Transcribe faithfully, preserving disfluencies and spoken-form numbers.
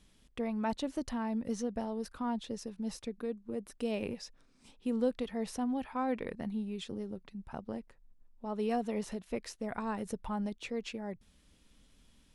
During much of the time Isabel was conscious of Mister Goodwood's gaze, he looked at her somewhat harder than he usually looked in public, while the others had fixed their eyes upon the churchyard.